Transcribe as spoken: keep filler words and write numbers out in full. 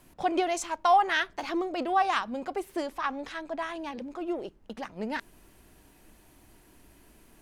คนเดียวในชาโต้นะแต่ถ้ามึงไปด้วยอ่ะมึงก็ไปซื้อฟาร์มข้างๆก็ได้ไงแล้วมึงก็อยู่อีกอีกหลังนึงอ่ะ